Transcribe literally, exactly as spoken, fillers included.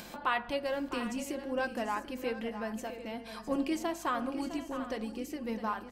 पाठ्यक्रम तेजी से पूरा करा के फेवरेट बन सकते हैं, उनके साथ सहानुभूतिपूर्ण तरीके से व्यवहार